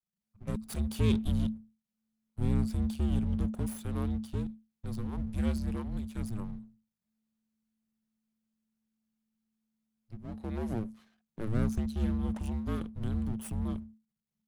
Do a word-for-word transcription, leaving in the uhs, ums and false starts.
Baktım ki baktım ki yirmi dokuz, sen on iki ne zaman? bir Haziran mı iki Haziran mı? Bu konu bu. Baktım ki yirmi dokuzunda benim de otuzumda